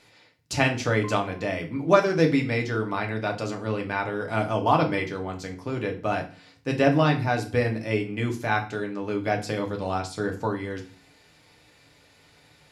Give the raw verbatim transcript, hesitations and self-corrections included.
ten trades on a day. Whether they be major or minor, that doesn't really matter. Uh, a lot of major ones included, but the deadline has been a new factor in the league, I'd say, over the last three or four years.